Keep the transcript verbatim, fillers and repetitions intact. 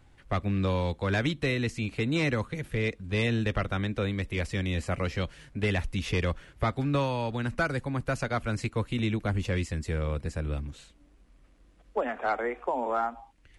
Facundo Colavite, él es ingeniero, jefe del Departamento de Investigación y Desarrollo del Astillero. Facundo, buenas tardes, ¿cómo estás? Acá Francisco Gil y Lucas Villavicencio, te saludamos. Buenas tardes, ¿cómo va?